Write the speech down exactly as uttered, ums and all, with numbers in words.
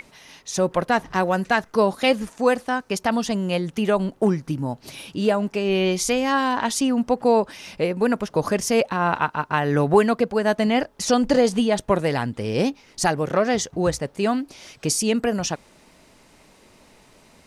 Soportad, aguantad, coged fuerza, que estamos en el tirón último. Y aunque sea así un poco, eh, bueno, pues cogerse a, a, a lo bueno que pueda tener, son tres días por delante, ¿eh? Salvo errores u excepción, que siempre nos